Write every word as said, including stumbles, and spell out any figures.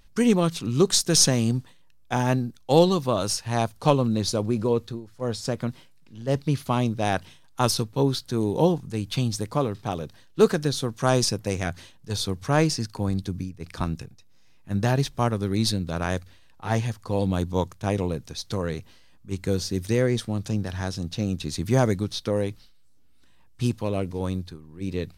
pretty much looks the same, and all of us have columnists that we go to for a second. Let me find that, as opposed to, oh, they changed the color palette. Look at the surprise that they have. The surprise is going to be the content. And that is part of the reason that I've, I have called my book, titled it The Story, because if there is one thing that hasn't changed is if you have a good story, people are going to read it